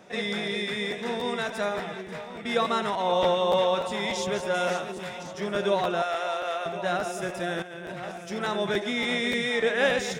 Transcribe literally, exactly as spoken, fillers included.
دیوونتم بیا منو آتیش بزن جون دو عالم دستته جونمو بگیر عشق